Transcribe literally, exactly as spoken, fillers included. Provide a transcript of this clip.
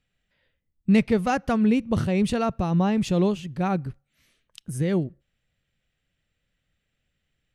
נקבה תמליט בחיים שלה פעמיים שלוש גג. זהו.